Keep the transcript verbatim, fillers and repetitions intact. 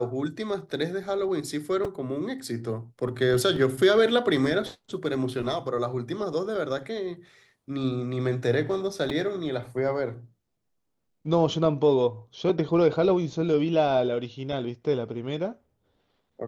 últimas tres de Halloween sí fueron como un éxito, porque, o sea, yo fui a ver la primera súper emocionado, pero las últimas dos de verdad que ni, ni me enteré cuando salieron ni las fui a ver. No, yo tampoco. Yo te juro que Halloween solo vi la, la original, ¿viste? La primera.